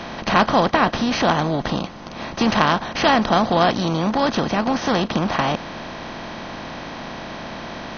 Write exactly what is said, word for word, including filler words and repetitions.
查扣大批涉案物品。经查，涉案团伙以宁波九家公司为平台。